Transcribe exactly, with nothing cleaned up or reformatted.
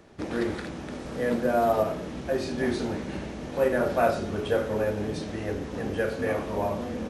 And uh, I used to do some play down classes with Jeff Verlander, who used to be in, in Jeff's band for a while.